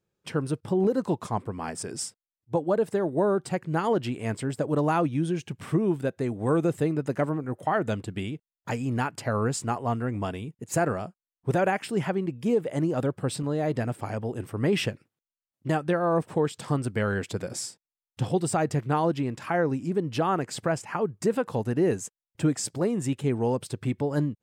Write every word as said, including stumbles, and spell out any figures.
in terms of political compromises. But what if there were technology answers that would allow users to prove that they were the thing that the government required them to be, that is not terrorists, not laundering money, et cetera, without actually having to give any other personally identifiable information? Now, there are, of course, tons of barriers to this. To hold aside technology entirely, even John expressed how difficult it is to explain Z K rollups to people, and